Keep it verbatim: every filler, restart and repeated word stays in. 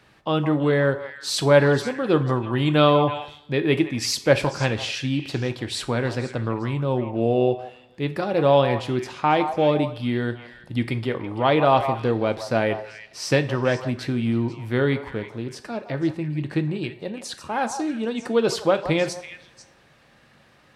underwear, sweaters. Remember the merino? They, they get these special kind of sheep to make your sweaters. They get the merino wool. They've got it all, Andrew. It's high-quality gear that you can get right off of their website, sent directly to you very quickly. It's got everything you could need, and it's classy. You know, you can wear the sweatpants